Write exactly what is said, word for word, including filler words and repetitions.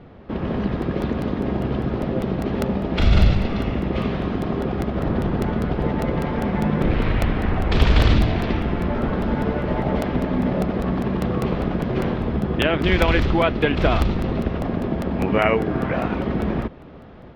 Bienvenue dans l'escouade Delta. On va où, là?